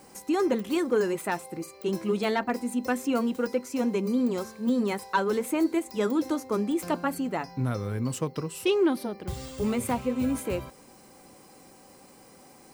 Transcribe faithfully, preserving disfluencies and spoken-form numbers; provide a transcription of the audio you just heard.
Gestión del riesgo de desastres, que incluyan la participación y protección de niños, niñas, adolescentes y adultos con discapacidad. Nada de nosotros sin nosotros. Un mensaje de UNICEF.